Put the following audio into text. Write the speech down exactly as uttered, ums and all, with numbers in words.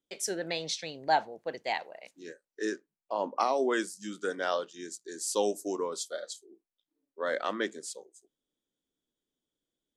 to the mainstream level, put it that way. Yeah. It um I always use the analogy is is soul food or it's fast food. Right? I'm making soul food.